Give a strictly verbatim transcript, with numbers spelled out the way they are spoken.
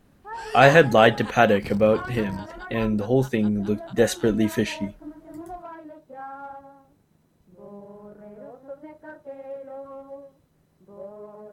I had lied to Paddock about him, and the whole thing looked desperately fishy.